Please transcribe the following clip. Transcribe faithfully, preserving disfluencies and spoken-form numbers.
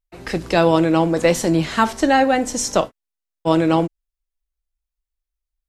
Could go on and on with this, and you have to know when to stop on and on.